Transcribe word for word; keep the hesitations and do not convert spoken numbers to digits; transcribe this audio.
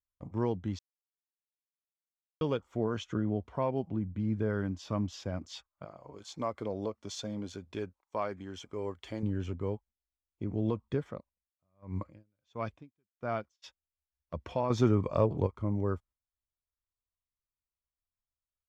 rural B C. I feel that forestry will probably be there in some sense. Uh, it's not going to look the same as it did five years ago or ten years ago. It will look different. Um, and so I think that that's a positive outlook on where